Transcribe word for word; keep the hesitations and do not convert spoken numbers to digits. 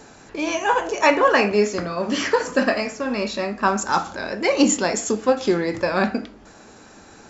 you know I don't like this you know because the explanation comes after then it's like super curated [one]